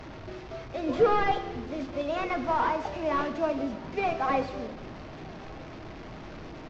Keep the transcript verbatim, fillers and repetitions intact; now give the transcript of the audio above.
Enjoy this banana bar ice cream. I'll enjoy this big ice cream.